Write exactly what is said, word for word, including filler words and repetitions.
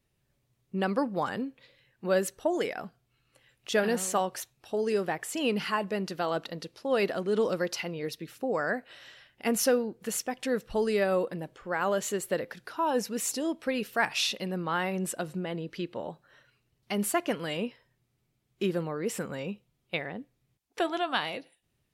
Number one was polio. Jonas oh. Salk's polio vaccine had been developed and deployed a little over ten years before. And so the specter of polio and the paralysis that it could cause was still pretty fresh in the minds of many people. And secondly, even more recently, Erin? Thalidomide.